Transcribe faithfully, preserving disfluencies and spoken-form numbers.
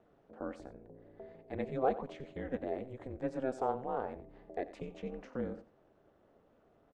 person. And if you like what you hear today, you can visit us online at teaching truth